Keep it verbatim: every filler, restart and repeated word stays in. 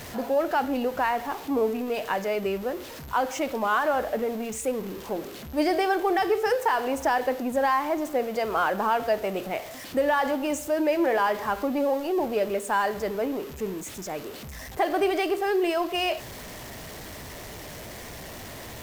त्रिकोण का भी लुक आया था। मूवी में अजय देवगन, अक्षय कुमार और रणवीर सिंह भी होंगे। विजय देवरकोंडा की फिल्म फैमिली स्टार का टीजर आया है, जिसमें विजय मारधाड़ करते दिख रहे हैं। दिल राजू की इस फिल्म में मृणाल ठाकुर भी होंगी। मूवी अगले साल जनवरी में रिलीज की जाएगी। थलपति विजय की फिल्म लियो के